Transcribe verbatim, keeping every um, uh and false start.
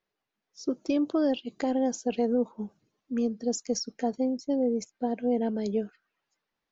Su tiempo de recarga se redujo, mientras que su cadencia de disparo era mayor.